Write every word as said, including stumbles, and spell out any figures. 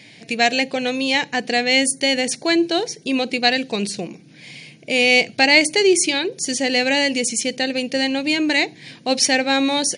Activar la economía a través de descuentos y motivar el consumo. Eh, para esta edición, se celebra del diecisiete al veinte de noviembre, observamos